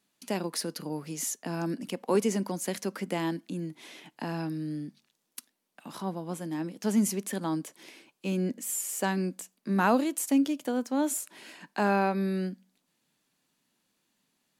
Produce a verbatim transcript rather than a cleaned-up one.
daar ook zo droog is. Um, ik heb ooit eens een concert ook gedaan in... Um, oh, wat was de naam? Het was in Zwitserland. In Sankt Maurits, denk ik dat het was. Um,